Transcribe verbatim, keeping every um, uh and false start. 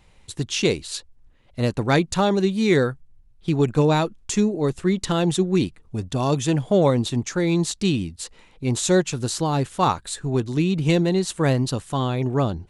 the chase, and at the right time of the year, he would go out two or three times a week with dogs and horns and trained steeds in search of the sly fox who would lead him and his friends a fine run.